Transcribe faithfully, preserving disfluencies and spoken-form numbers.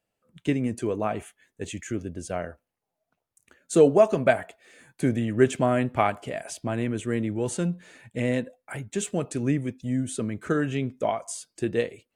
getting into a life that you truly desire. So welcome back to the Rich Mind Podcast. My name is Randy Wilson, and I just want to leave with you some encouraging thoughts today.